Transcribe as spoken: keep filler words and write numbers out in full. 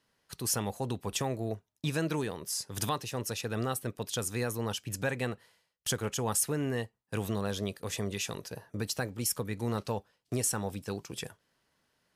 samochodu, pociągu i wędrując. W dwa tysiące siedemnastym podczas wyjazdu na Spitsbergen przekroczyła słynny równoleżnik osiemdziesiąty. Być tak blisko bieguna to niesamowite uczucie.